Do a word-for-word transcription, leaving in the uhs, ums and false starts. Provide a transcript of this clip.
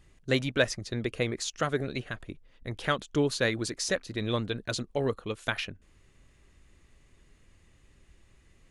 Lady Blessington became extravagantly happy, and Count d'Orsay was accepted in London as an oracle of fashion.